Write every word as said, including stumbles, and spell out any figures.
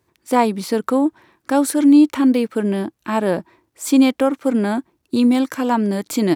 जाय बिसोरखौ गावसोरनि थान्दैफोरनो आरो सीनेटरफोरनो इमेल खालामनो थिनो।